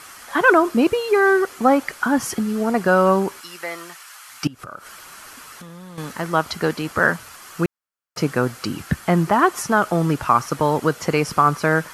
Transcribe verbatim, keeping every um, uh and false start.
I don't know, maybe you're like us and you want to go even deeper. Mm, I'd love to go deeper. We need to go deep. And that's not only possible with today's sponsor,